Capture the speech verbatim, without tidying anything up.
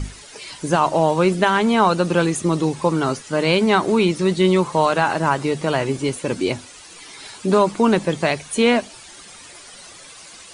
Za ovo izdanje odabrali smo duhovna ostvarenja u izvođenju hora Radio Televizije Srbije. Do pune perfekcije